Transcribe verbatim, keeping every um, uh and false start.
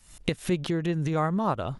It figured in the Armada.